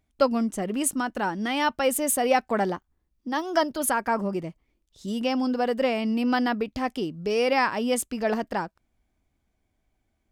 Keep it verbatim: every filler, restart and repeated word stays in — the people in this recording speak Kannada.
ತೊಗೊಂಡ್ ಸರ್ವಿಸ್ ಮಾತ್ರ ನಯಾ ಪೈಸೆ ಸರ್ಯಾಗ್ ಕೊಡಲ್ಲ. ನಂಗಂತೂ ಸಾಕಾಗ್ಹೋಗಿದೆ. ಹೀಗೇ ಮುಂದ್ವರೆದ್ರೆ ನಿಮ್ಮನ್ನ ಬಿಟ್ಹಾಕಿ ಬೇರೆ ಐ.ಎಸ್.ಪಿ.ಗಳ್ಹತ್ರ